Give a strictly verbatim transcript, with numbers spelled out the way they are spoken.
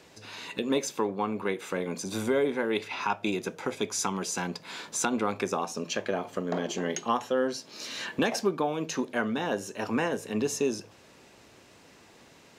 It makes for one great fragrance. It's very, very happy. It's a perfect summer scent. Sundrunk is awesome. Check it out from Imaginary Authors. Next, we're going to Hermes. Hermes, and this is